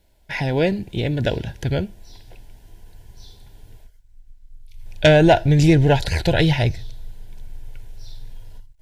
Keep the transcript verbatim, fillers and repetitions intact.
حيوان يا اما دولة. تمام. آه لا، من غير، براحتك اختار اي حاجة.